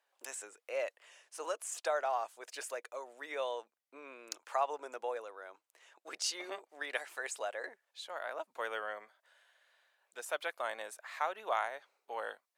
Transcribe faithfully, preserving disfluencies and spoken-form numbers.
This is it. So let's start off with just like a real mm, problem in the boiler room. Would you mm-hmm. read our first letter? Sure, I love boiler room. The subject line is, how do I, or